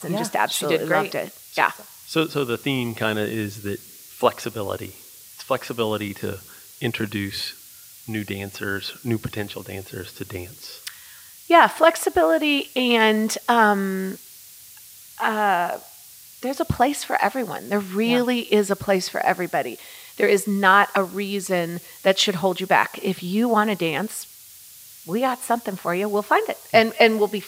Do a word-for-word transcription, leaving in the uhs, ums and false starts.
and yeah, just absolutely loved it. Yeah. So, so the theme kind of is that flexibility. It's flexibility to introduce new dancers, new potential dancers to dance. Yeah, flexibility and um, uh, there's a place for everyone. There really yeah. is a place for everybody. There is not a reason that should hold you back. If you want to dance, we got something for you. We'll find it. And and we'll be